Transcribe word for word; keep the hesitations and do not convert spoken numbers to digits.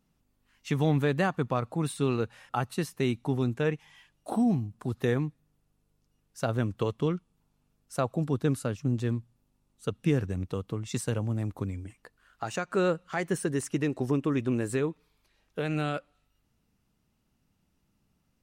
Și vom vedea pe parcursul acestei cuvântări cum putem să avem totul sau cum putem să ajungem să pierdem totul și să rămânem cu nimic. Așa că haideți să deschidem cuvântul lui Dumnezeu în